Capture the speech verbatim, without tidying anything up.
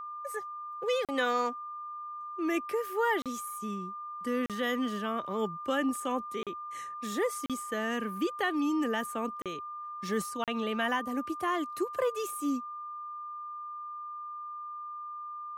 Oui ou non? Mais que vois-je ici? De jeunes gens en bonne santé. Je suis sœur Vitamine la santé. Je soigne les malades à l'hôpital tout près d'ici.